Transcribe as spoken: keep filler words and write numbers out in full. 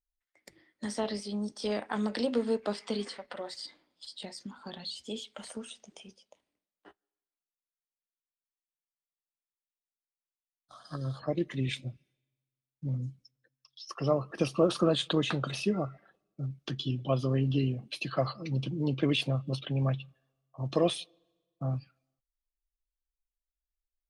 Назар, извините, а могли бы вы повторить вопрос? Сейчас Махарадж здесь послушает, ответит. Хари Кришна. Сказал, хотел сказать, что очень красиво, такие базовые идеи в стихах непривычно воспринимать. Вопрос